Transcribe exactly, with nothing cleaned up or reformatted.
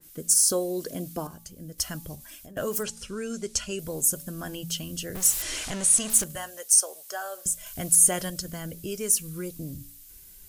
that sold and bought in the temple, and overthrew the tables of the money changers, and the seats of them that sold doves, and said unto them, It is written,